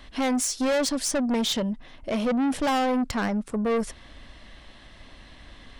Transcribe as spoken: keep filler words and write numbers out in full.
hence years of submission, a hidden flowering time for both.